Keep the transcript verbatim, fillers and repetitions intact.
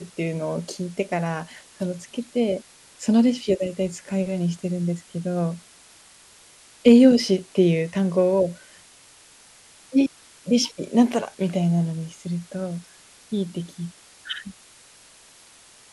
っていうのを聞いてから、そのつけて、そのレシピを大体使うようにしてるんですけど。栄養士っていう単語をね、レシピなんたらみたいなのにするといいってきはい。